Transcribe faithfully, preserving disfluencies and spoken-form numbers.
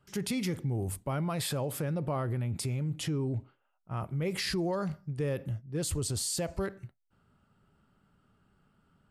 strategic move by myself and the bargaining team to uh, make sure that this was a separate